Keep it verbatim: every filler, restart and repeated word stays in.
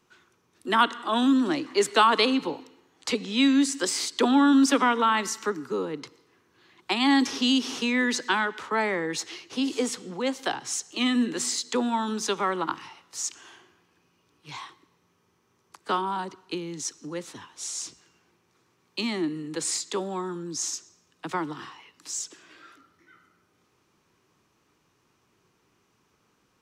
Not only is God able to use the storms of our lives for good, and he hears our prayers, he is with us in the storms of our lives. Yeah, God is with us in the storms of our lives.